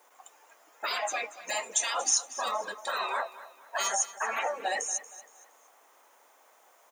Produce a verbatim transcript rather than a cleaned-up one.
Patrick then jumps from the tower as Artemis